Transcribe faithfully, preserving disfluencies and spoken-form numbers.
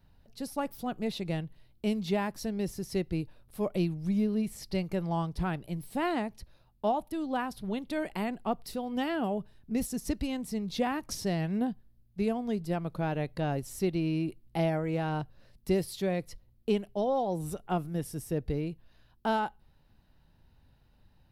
just like Flint, Michigan, in Jackson, Mississippi for a really stinking long time. In fact, all through last winter and up till now, Mississippians in Jackson, the only Democratic uh, city, area, district in all of Mississippi, uh,